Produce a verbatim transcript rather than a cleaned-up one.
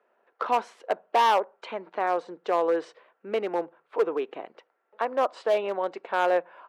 costs about ten thousand dollars minimum for the weekend. I'm not staying in Monte Carlo.